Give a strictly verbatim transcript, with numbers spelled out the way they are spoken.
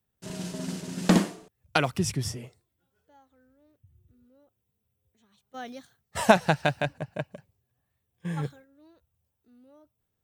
Alors, qu'est-ce que c'est? Parlons-moi... J'arrive pas à lire. Parlons-moi...